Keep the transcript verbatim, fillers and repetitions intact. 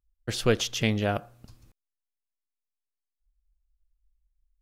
or switch change out.